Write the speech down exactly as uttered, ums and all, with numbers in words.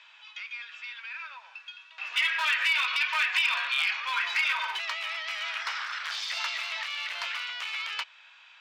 En el Silverado. Tiempo del tío, tiempo del tío, tiempo del tío.